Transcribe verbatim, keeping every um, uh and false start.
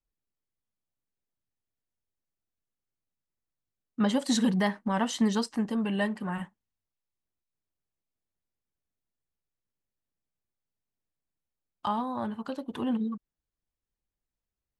ما شفتش غير ده، ما اعرفش ان جاستن تيمبرلانك معاه. اه انا فكرتك بتقول ان هو.